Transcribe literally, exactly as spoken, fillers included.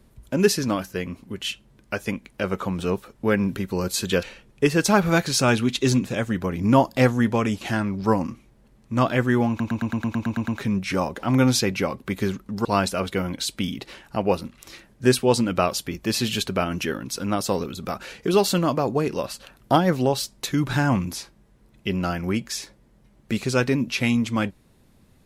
And this is not a thing which I think ever comes up when people suggest it's a type of exercise which isn't for everybody. Not everybody can run. Not everyone can jog. I'm going to say jog because it realised I was going at speed. I wasn't. This wasn't about speed. This is just about endurance, and that's all it was about. It was also not about weight loss. I have lost two pounds in nine weeks because I didn't change my